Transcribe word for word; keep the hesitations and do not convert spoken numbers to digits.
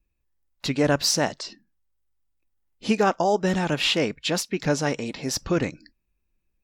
To get upset. He got all bent out of shape just because I ate his pudding.